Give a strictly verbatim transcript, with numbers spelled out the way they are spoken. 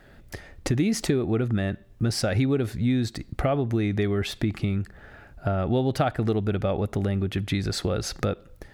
To these two, it would have meant Messiah. He would have used, probably they were speaking, uh, well, we'll talk a little bit about what the language of Jesus was, but